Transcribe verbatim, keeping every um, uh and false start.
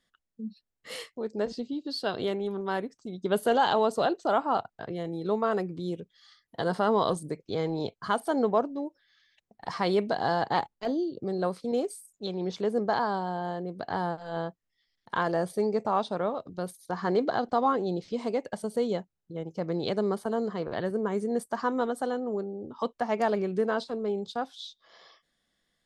وتنشفيه في الشم يعني من معرفتي بيكي. بس لا، هو سؤال بصراحة يعني له معنى كبير. أنا فاهمة قصدك، يعني حاسة إنه برضو هيبقى أقل من لو في ناس، يعني مش لازم بقى نبقى على سنجة عشرة، بس هنبقى طبعا يعني في حاجات أساسية. يعني كبني آدم مثلا هيبقى لازم عايزين نستحمى مثلا ونحط حاجة على جلدنا عشان ما ينشفش.